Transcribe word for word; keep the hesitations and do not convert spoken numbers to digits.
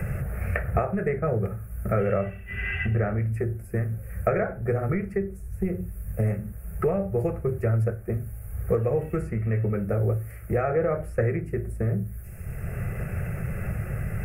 आपने देखा होगा, अगर आप ग्रामीण क्षेत्र से हैं अगर आप ग्रामीण क्षेत्र से हैं तो आप बहुत कुछ जान सकते हैं और बहुत कुछ सीखने को मिलता हुआ, या अगर आप शहरी क्षेत्र से हैं